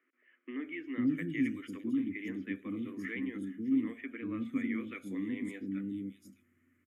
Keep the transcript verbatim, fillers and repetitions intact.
Многие из нас хотели бы, чтобы конференция по разоружению вновь обрела свое законное место.